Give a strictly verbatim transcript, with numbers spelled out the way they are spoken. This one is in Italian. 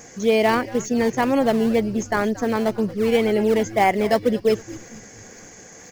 Gera, che si innalzavano da miglia di distanza andando a confluire nelle mura esterne, e dopo di queste